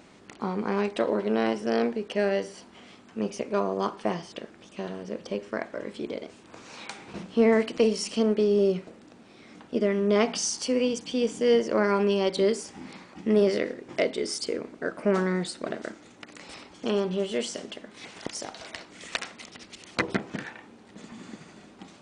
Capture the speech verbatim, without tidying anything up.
Um, I like to organize them because it makes it go a lot faster, because it would take forever if you didn't. Here, these can be either next to these pieces or on the edges. And these are edges too, or corners, whatever. And here's your center. So